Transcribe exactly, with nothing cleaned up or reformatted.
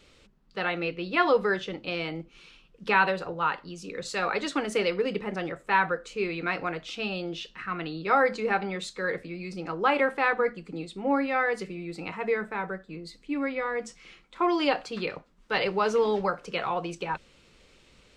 that I made the yellow version in gathers a lot easier. So I just want to say that it really depends on your fabric too. You might want to change how many yards you have in your skirt. If you're using a lighter fabric, you can use more yards. If you're using a heavier fabric, use fewer yards. Totally up to you. But it was a little work to get all these gathers.